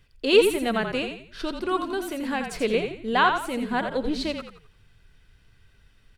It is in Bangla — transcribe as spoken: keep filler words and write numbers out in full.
এই সিনেমাতে শত্রুঘ্ন সিনহার ছেলে লাভ সিনহার অভিষেক।